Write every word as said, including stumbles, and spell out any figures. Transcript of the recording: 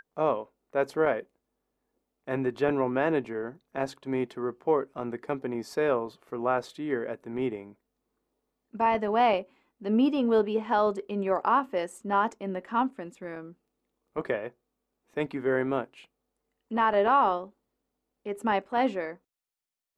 Oh, that's right. And the general manager asked me to report on the company's sales for last year at the meeting. By the way, the meeting will be held in your office, not in the conference room. Okay. Thank you very much. Not at all. It's my pleasure.